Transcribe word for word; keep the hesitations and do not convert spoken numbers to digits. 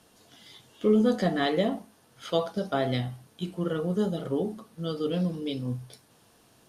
Plor de canalla, foc de palla, i correguda de ruc no duren un minut.